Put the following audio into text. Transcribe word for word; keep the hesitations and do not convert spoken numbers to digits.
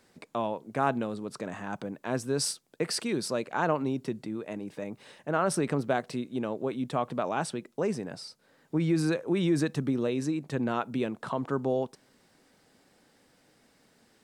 oh, God knows what's going to happen, as this excuse. Like, I don't need to do anything. And honestly, it comes back to, you know, what you talked about last week, laziness. We use it, we use it to be lazy, to not be uncomfortable.